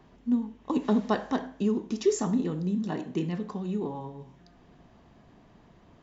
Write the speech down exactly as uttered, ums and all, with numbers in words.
no oh uh but but you did you submit your name like they never call you or